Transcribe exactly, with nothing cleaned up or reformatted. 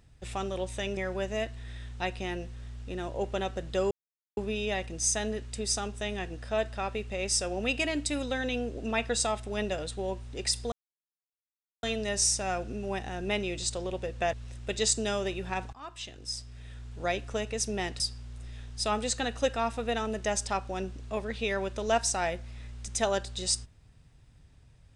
A fun little thing here with it. I can, you know, open up Adobe, I can send it to something, I can cut, copy, paste. So when we get into learning Microsoft Windows, we'll explain this uh, menu just a little bit better. But just know that you have options. Right click is meant. So I'm just going to click off of it on the desktop one over here with the left side to tell it to just